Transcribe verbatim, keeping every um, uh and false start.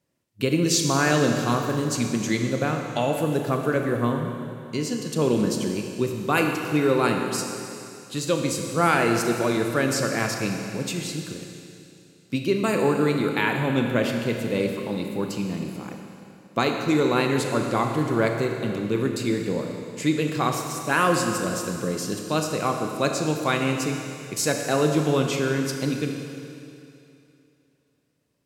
Getting the smile and confidence you've been dreaming about, all from the comfort of your home, isn't a total mystery with Byte clear aligners. Just don't be surprised if all your friends start asking, what's your secret? Begin by ordering your at-home impression kit today for only fourteen ninety-five. Byte clear aligners are doctor-directed and delivered to your door. Treatment costs thousands less than braces, plus they offer flexible financing, accept eligible insurance, and you can